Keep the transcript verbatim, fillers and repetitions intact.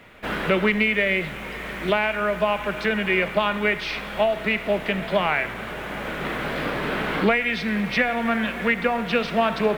But we need a ladder of opportunity upon which all people can climb. Ladies and gentlemen, we don't just want to